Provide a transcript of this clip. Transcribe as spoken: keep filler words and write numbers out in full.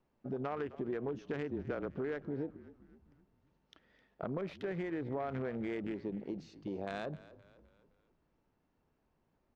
the knowledge to be a mujtahid? Is that a prerequisite? A mujtahid is one who engages in ijtihad,